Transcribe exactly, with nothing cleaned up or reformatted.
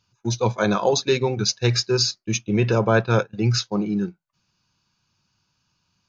fußt auf einer Auslegung des Textes durch die Mitarbeiter links von Ihnen.